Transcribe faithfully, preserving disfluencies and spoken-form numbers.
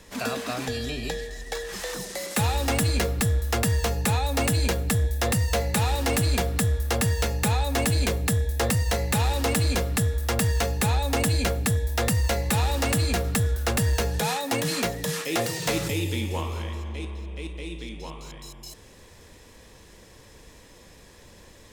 Kau kami ni, kami ni, kami ni, kami ni, kami ni, kami ni, kami ni, kami ni, kami ni. A A A B Y, A A A B Y.